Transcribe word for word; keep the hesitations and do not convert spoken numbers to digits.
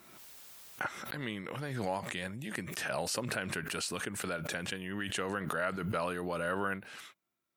I mean, when they walk in, you can tell sometimes they're just looking for that attention. You reach over and grab their belly or whatever, and